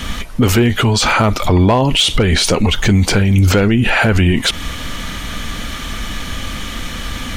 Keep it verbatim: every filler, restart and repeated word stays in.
The vehicles had a large space that would contain very heavy explosives.